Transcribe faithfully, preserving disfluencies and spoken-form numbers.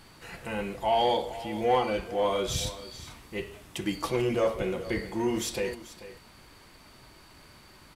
And all he wanted was it to be cleaned up and the big grooves taken.